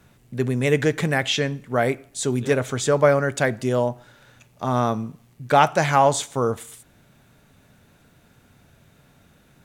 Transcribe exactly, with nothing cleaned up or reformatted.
That we made a good connection, right? So we yeah. did a for sale by owner type deal. Um, got the house for